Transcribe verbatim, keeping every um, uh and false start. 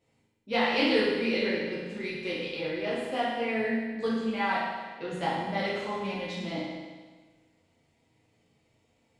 Yeah, and to reiterate the three big areas that they're looking at, it was that medical management